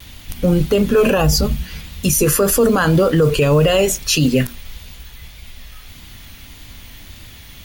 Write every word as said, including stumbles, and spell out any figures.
un templo raso, y se fue formando lo que ahora es Chilla.